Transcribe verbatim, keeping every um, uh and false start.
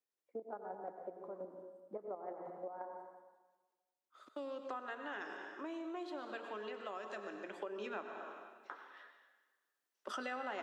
คือตอนนั้นแบบเป็นคนเรียบร้อยแล้วว่าคือตอนนั้นน่ะไม่ไม่เชิงเป็นคนเรียบร้อยแต่เหมือนเป็นคนที่แบบเขาเรียกว่าอะไร